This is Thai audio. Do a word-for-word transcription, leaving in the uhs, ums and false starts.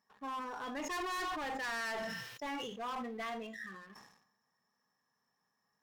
พอเอ่อไม่ทราบว่าพอจะแจ้งอีกรอบหนึ่งได้ไหมคะ